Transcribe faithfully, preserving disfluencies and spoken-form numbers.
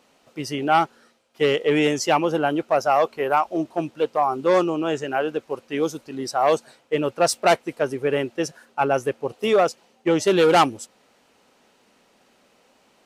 piscina que evidenciamos el año pasado que era un completo abandono, unos escenarios deportivos utilizados en otras prácticas diferentes a las deportivas, y hoy celebramos